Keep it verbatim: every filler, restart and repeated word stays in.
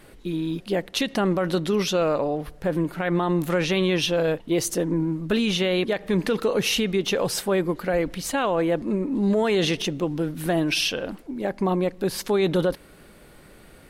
I jak czytam bardzo dużo o pewnym kraju, mam wrażenie, że jestem bliżej. Jakbym tylko o siebie czy o swojego kraju pisała, ja, moje życie byłoby węższe. Jak mam jakby swoje dodatki.